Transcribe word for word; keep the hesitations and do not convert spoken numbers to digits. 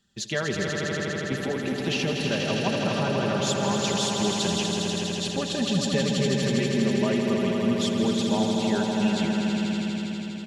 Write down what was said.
It's Gary here. Before we get to the show today, I wanted to highlight our sponsor, Sports Engine. Sports Engine is dedicated to making the life of a youth sports volunteer easier.